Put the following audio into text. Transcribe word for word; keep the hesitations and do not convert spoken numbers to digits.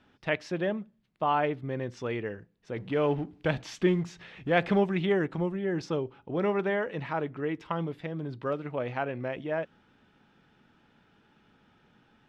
Texted him five minutes later. He's like, yo, that stinks. Yeah, come over here. Come over here. So I went over there and had a great time with him and his brother, who I hadn't met yet.